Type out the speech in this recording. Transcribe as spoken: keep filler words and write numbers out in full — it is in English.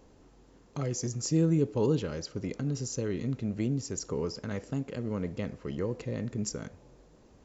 I sincerely apologize for the unnecessary inconveniences caused, and I thank everyone again for your care and concern.